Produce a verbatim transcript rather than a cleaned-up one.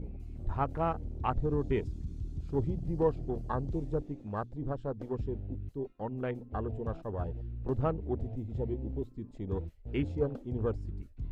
ঢাকা আঠেরো ডেস্ক শহীদ দিবস ও আন্তর্জাতিক মাতৃভাষা দিবসের উক্ত অনলাইন আলোচনা সভায় প্রধান অতিথি হিসাবে উপস্থিত ছিল এশিয়ান ইউনিভার্সিটি।